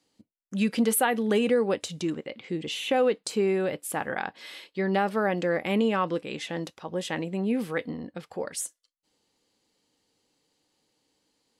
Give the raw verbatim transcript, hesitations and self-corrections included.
you can decide later what to do with it, who to show it to, et cetera. You're never under any obligation to publish anything you've written, of course.